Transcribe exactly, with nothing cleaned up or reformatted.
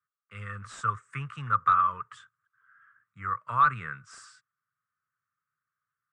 And so thinking about your audience